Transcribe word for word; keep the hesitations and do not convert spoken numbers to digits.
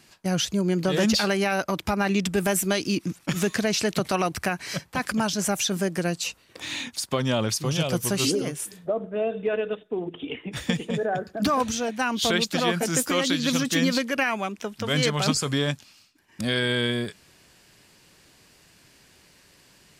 Ja już nie umiem dodać, Pięć? ale ja od pana liczby wezmę i wykreślę totolotka. Tak marzę zawsze wygrać. Wspaniale, wspaniale. Może to coś jest. Dobrze, biorę do spółki. Dobrze, dam panu trochę, tylko ja nigdy w życiu nie wygrałam. To, to będzie można sobie... Yy...